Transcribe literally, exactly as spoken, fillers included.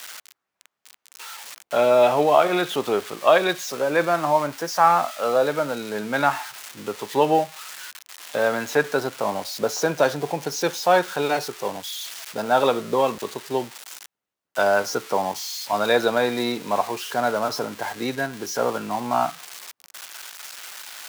آآ هو IELTS وTOEFL. IELTS غالبًا هو من تسعة غالبًا ال المنح بتطلبه آآ من ستة، ستة ونص، بس أنت عشان تكون في الsafe side خلّيها ستة ونص، لإن أغلب الدول بتطلب آآ ستة ونص. أنا ليّا زمايلي ما راحوش كندا مثلًا تحديدًا بسبب إن هُم